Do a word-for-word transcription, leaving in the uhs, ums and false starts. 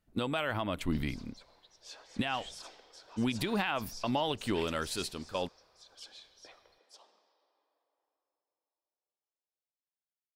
no matter how much we've eaten. Now, we do have a molecule in our system called